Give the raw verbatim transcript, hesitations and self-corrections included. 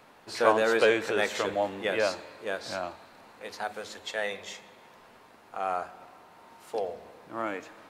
so there is a connection. From one, yes, yeah. yes. Yeah. It happens to change uh, form. Right.